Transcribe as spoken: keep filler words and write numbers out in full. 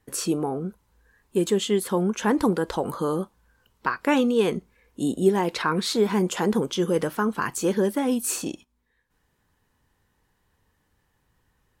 启蒙，也就是从传统的统合，把概念以依赖常识和传统智慧的方法结合在一起。